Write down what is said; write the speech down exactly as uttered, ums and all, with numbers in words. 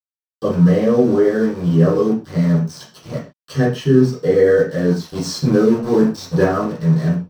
A male wearing yellow pants catches air as he snowboards down an empty